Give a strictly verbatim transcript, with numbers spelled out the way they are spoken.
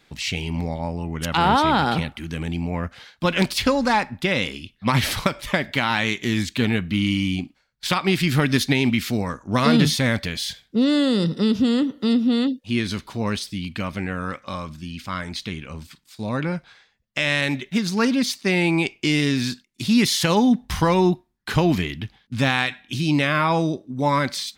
shame wall or whatever, ah. and say we can't do them anymore. But until that day, my fuck that guy is going to be, stop me if you've heard this name before, Ron mm. DeSantis. Mm, mm-hmm, mm-hmm. He is, of course, the governor of the fine state of Florida. And his latest thing is he is so pro-COVID that he now wants